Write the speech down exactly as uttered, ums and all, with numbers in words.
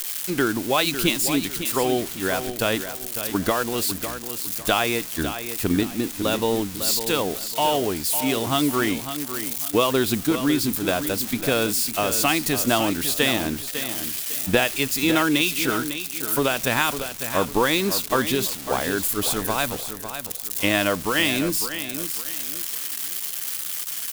wondered why you can't seem to control your appetite, regardless of your diet, your commitment level, you still always feel hungry. Well, there's a good reason for that. That's because uh, scientists now understand that it's in our nature for that to happen. Our brains are just wired for survival. And our brains